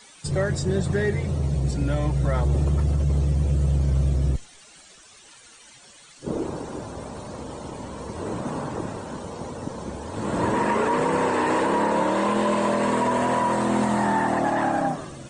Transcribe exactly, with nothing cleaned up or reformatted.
Starts in this baby, it's no problem.